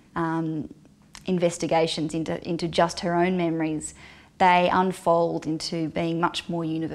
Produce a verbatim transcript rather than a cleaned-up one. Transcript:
um, investigations into, into just her own memories, they unfold into being much more universal.